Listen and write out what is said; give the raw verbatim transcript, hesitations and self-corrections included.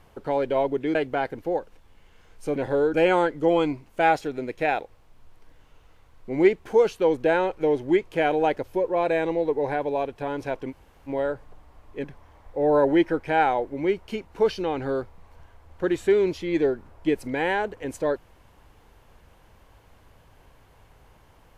a collie dog would do, leg back and forth. So the herd, they aren't going faster than the cattle. When we push those down, those weak cattle, like a foot rot animal that we'll have a lot of times have to wear, or a weaker cow, when we keep pushing on her, pretty soon she either gets mad and starts